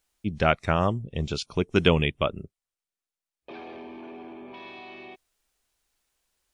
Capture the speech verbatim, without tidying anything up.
dot com and just click the donate button.